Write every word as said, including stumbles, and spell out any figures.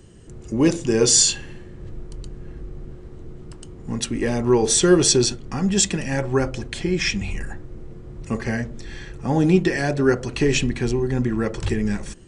with this, once we add role services, I'm just going to add replication here. Okay, I only need to add the replication because we're going to be replicating that